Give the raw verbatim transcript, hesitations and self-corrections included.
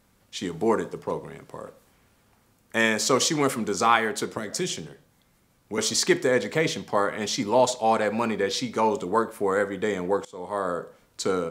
She aborted the program part. And so she went from desire to practitioner. Well, she skipped the education part and she lost all that money that she goes to work for every day and works so hard to